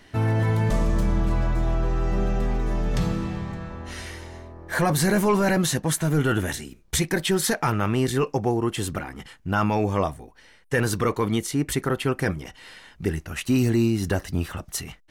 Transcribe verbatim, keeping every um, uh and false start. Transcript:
Chlap s revolverem se postavil do dveří. Přikrčil se a namířil obouruč zbraň na mou hlavu. Ten s brokovnicí přikročil ke mně. Byli to štíhlí, zdatní chlapci.